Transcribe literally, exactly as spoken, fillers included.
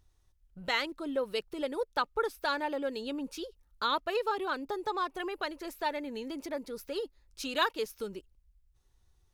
బ్యాంకుల్లో వ్యక్తులను తప్పుడు స్థానాలలో నియమించి, ఆపై వారు అంతంత మాత్రమే పని చేస్తారని నిందించడం చూస్తే చిరాకేస్తుంది.